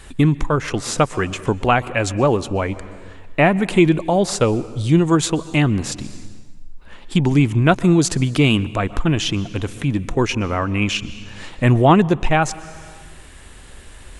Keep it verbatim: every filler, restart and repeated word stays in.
impartial suffrage for black as well as white, advocated also universal amnesty. He believed nothing was to be gained by punishing a defeated portion of our nation, and wanted the past